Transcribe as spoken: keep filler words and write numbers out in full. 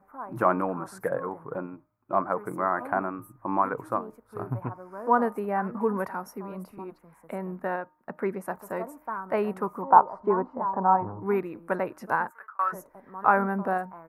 ginormous scale, and I'm helping where I can and on my little site. So. One of the um, Hall and Woodhouse who we interviewed in the uh, previous episodes, they talk about stewardship, and I really relate to that because I remember